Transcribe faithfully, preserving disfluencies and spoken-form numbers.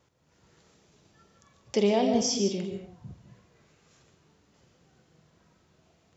ты реально сири